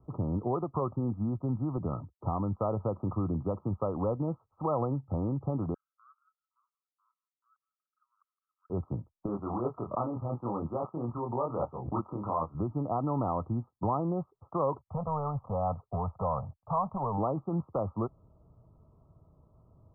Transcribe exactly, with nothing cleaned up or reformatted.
or the proteins used in Juvederm. Common side effects include injection site redness, swelling, pain, tenderness, itching. There's a risk of unintentional injection into a blood vessel, which can cause vision abnormalities, blindness, stroke, temporary scabs, or scarring. Talk to a licensed specialist